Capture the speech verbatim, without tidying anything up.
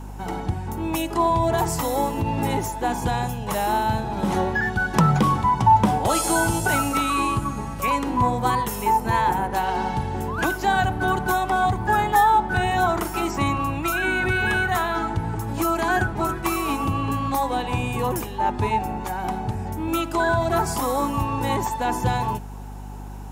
Mi corazón está sangrando. Hoy comprendí que no vales nada. Luchar por tu amor fue lo peor que hice en mi vida. Llorar por ti no valió la pena. Mi corazón está sangrando.